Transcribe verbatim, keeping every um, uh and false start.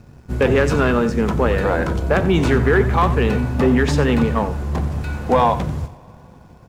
That he has an idol, he's going to play it. Right. That means you're very confident that you're sending me home. Well,